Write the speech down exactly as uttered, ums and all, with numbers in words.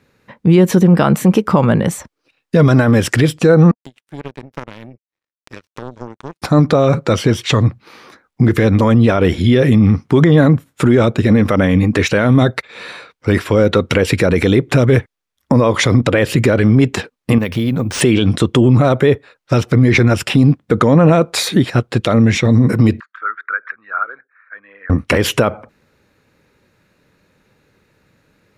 wie er zu dem Ganzen gekommen ist. Ja, mein Name ist Christian. Ich führe den Verein der Stonehole Ghost Hunter. Das ist schon ungefähr neun Jahre hier in Burgenland. Früher hatte ich einen Verein in der Steiermark, weil ich vorher dort dreißig Jahre gelebt habe und auch schon dreißig Jahre mit Energien und Seelen zu tun habe, was bei mir schon als Kind begonnen hat. Ich hatte damals schon mit zwölf, dreizehn Jahren eine Geister